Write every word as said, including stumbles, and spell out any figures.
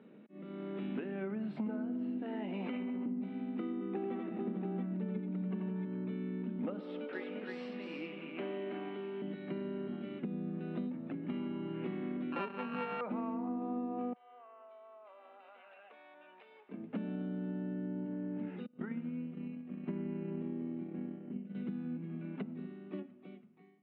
There is nothing that must precede. Open your heart, breathe.